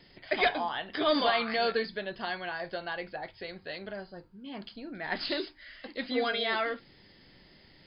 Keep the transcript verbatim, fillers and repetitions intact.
Come on. Come on. I know there's been a time when I've done that exact same thing, but I was like, man, can you imagine if you... twenty hour